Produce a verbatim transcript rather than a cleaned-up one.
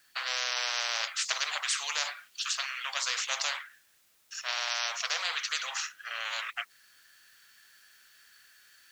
بستخدمها بسهوله، خصوصا لغه زي فلاتر، فدايما بتريد اوف